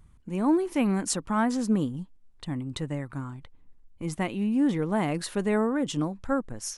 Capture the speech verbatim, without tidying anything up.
The only thing that surprises me," turning to their guide, "is that you use your legs for their original purpose."